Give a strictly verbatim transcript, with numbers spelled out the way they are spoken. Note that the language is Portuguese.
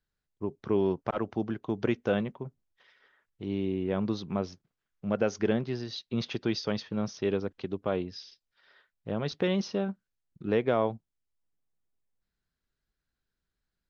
pro, pro- para o público britânico e é um dos, umas- uma das grandes ins- instituições financeiras aqui do país. É uma experiência legal.